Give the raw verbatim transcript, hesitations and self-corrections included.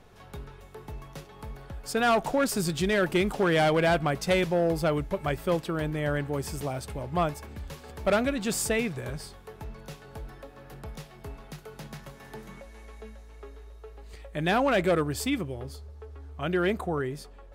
So now, of course, as a generic inquiry, I would add my tables. I would put my filter in there, invoices last twelve months. But I'm going to just save this. And now when I go to receivables, under inquiries,